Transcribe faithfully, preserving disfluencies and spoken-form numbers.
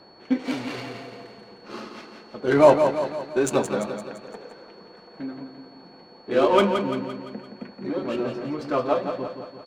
Überhaupt. Da ist noch mehr. Ja, und? Du musst da rein.